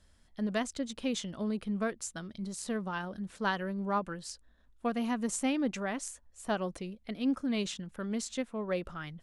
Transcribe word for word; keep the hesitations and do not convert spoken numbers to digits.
and the best education only converts them into servile and flattering robbers, for they have the same address, subtlety, and inclination for mischief or rapine.